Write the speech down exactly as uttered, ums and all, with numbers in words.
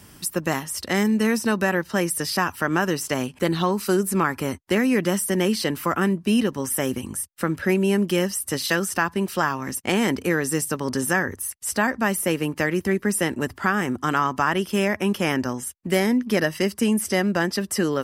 is the best, and there's no better place to shop for Mother's Day than Whole Foods Market. They're your destination for unbeatable savings, from premium gifts to show-stopping flowers and irresistible desserts. Start by saving thirty-three percent with Prime on all body care and candles. Then get a fifteen-stem bunch of tulips